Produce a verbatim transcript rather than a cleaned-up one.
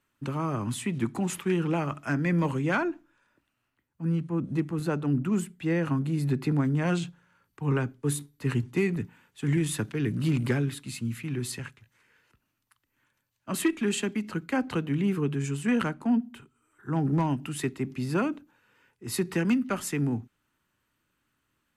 Il faudra ensuite de construire là un mémorial. On y déposa donc douze pierres en guise de témoignage pour la postérité. Ce lieu s'appelle Gilgal, ce qui signifie le cercle. Ensuite, le chapitre quatre du livre de Josué raconte longuement tout cet épisode et se termine par ces mots.